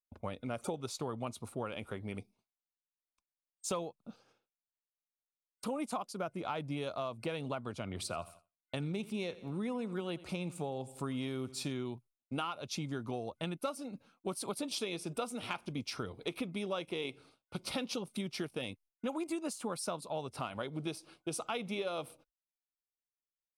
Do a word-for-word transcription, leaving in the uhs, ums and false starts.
point, and I've told this story once before at an N C R A G meeting. So Tony talks about the idea of getting leverage on yourself and making it really, really painful for you to not achieve your goal. And it doesn't, what's what's interesting is it doesn't have to be true. It could be like a potential future thing. You know, we do this to ourselves all the time, right? With this, this idea of,